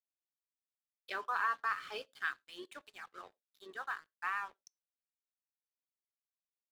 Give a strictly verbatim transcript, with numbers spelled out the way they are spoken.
有個阿伯喺潭尾捉油路，見咗個銀包